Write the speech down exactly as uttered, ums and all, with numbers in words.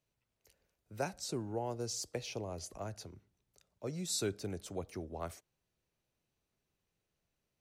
That's a rather specialized item. Are you certain it's what your wife